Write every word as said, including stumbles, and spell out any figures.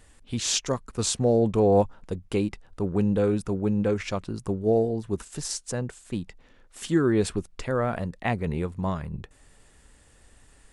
He struck the small door, the gate, the windows, the window shutters, the walls, with fists and feet, furious with terror and agony of mind.